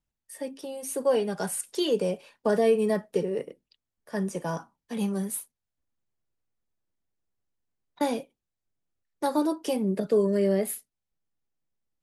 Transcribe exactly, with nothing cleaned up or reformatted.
最近すごいなんかスキーで話題になってる感じがあります。はい。長野県だと思います。